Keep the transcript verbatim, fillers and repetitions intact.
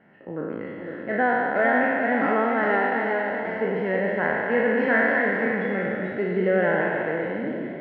olabilir. Ya da öğrenmek istediğim alanla alakalı işte bir şeylere sahip. Ya da bir şarkı müzik hoşuma gitmiştir, dili öğrenmek istemişim.